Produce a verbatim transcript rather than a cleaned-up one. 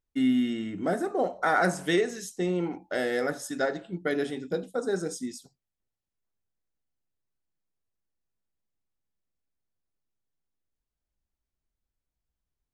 E, mas é bom. À- Às vezes tem é, elasticidade que impede a gente até de fazer exercício.